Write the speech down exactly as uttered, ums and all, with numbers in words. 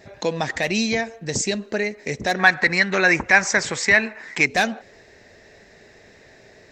con mascarilla, de siempre estar manteniendo la distancia social que tanto